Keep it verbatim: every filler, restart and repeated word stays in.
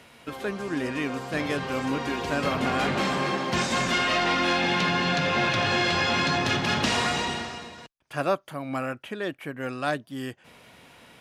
Rustangiulleri, Rustangi durumu diyorsan ona. Tarat tongmara tile çürü lagi